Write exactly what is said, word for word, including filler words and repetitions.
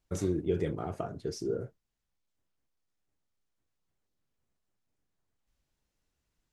但是有点麻烦，就是了